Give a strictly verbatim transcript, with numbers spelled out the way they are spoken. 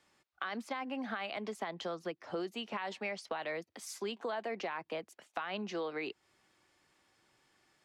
I'm snagging high-end essentials like cozy cashmere sweaters, sleek leather jackets, fine jewelry,